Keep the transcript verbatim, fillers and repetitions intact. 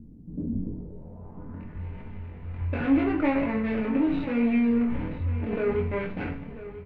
So I'm going to go over and I'm going to show you Adobe Photoshop.